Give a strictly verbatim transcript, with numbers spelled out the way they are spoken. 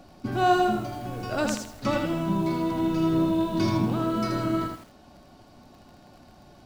a las palomas.